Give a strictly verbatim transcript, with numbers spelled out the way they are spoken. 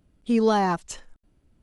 He laughed.